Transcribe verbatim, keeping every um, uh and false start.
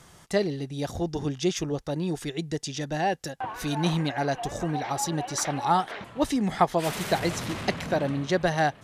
الذي يخوضه الجيش الوطني في عدة جبهات في نهم على تخوم العاصمة صنعاء وفي محافظة تعز في أكثر من جبهة